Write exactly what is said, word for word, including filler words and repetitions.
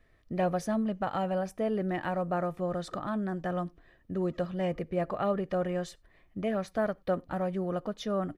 Dauva samlipa aavella stellime arobaroforosko annantalo, duito leetipiako auditorios, deho startto aro juulako John